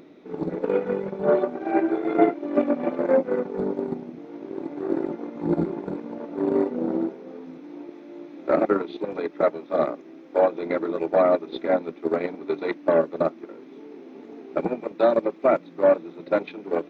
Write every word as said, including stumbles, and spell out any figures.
The hunter slowly travels on, pausing every little while to scan the terrain with his eight-power binoculars. A movement down on the flats draws his attention to a